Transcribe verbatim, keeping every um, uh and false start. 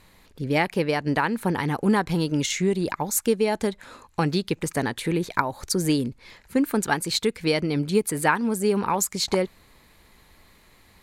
Die Werke werden dann von einer unabhängigen Jury ausgewertet und die gibt es dann natürlich auch zu sehen. fünfundzwanzig Stück werden im Diözesanmuseum ausgestellt.